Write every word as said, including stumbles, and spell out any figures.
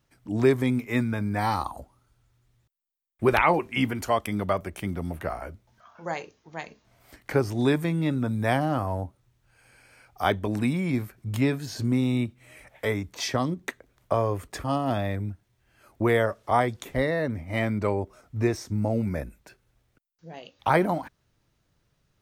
living in the now, without even talking about the kingdom of God. Right, right. Because living in the now, I believe, gives me a chunk of time where I can handle this moment. Right. I don't